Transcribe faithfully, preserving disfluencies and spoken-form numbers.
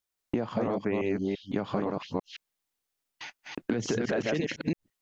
يا خرابي يا خرابي. بس في ألفين